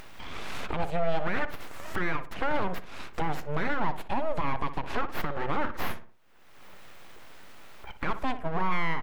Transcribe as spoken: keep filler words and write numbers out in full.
If you elapse five times, there's knowledge in there that can help someone else. I think we're